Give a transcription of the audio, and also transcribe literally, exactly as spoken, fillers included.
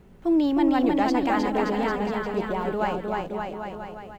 พรุ่งนี้มันวันหยุดราชการนะโดยเฉพาะหยุดยาวด้วย